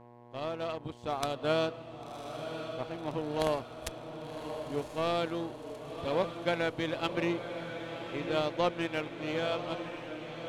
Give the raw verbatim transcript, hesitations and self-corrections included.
قال أبو السعادات رحمه الله: يقال توكل بالأمر إذا ضمن القيامة